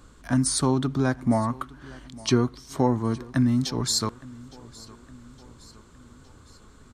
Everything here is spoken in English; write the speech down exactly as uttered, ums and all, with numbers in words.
and saw the black mark jerk forward an inch or so.